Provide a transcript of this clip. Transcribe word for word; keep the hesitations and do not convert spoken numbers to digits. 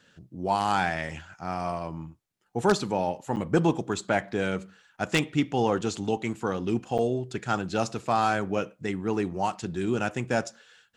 Why? Um, well, first of all, from a biblical perspective, I think people are just looking for a loophole to kind of justify what they really want to do. And I think that's